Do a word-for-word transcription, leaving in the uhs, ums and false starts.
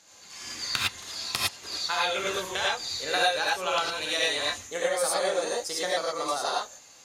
Welcome to food top. என்னடா class ஃபுல்லா ஆனது நினைக்காதீங்க. என்னோட சமையல் வந்து சிக்கன் பெப்பர் மசாலா.